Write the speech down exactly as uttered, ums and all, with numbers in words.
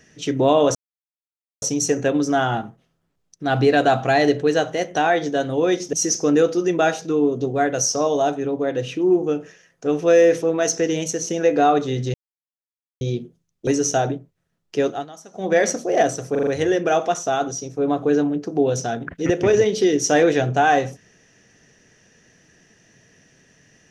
futebol, assim, sentamos na, na beira da praia, depois até tarde da noite, se escondeu tudo embaixo do, do guarda-sol lá, virou guarda-chuva. Então foi, foi uma experiência, assim, legal de, de coisa, sabe? Que eu- a nossa conversa foi essa, foi relembrar o passado, assim, foi uma coisa muito boa, sabe? E depois a gente saiu jantar,